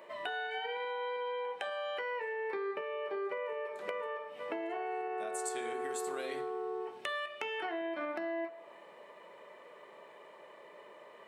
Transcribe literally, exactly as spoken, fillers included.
That's two. Here's three.